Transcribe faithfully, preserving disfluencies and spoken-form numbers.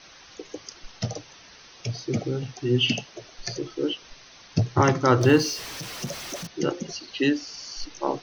sıfır bir sıfır I P adres sekiz altı